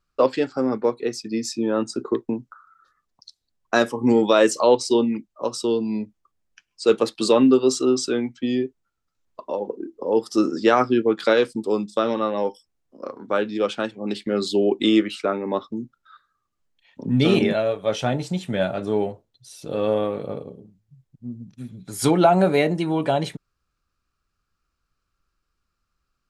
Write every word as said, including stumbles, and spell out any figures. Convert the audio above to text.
Auf jeden Fall mal Bock, A C D C mir anzugucken. Einfach nur, weil es auch so ein, auch so ein, so etwas Besonderes ist irgendwie. Auch, auch jahreübergreifend und weil man dann auch, weil die wahrscheinlich auch nicht mehr so ewig lange machen. Und Nee, dann, äh, wahrscheinlich nicht mehr. Also das, äh, so lange werden die wohl gar nicht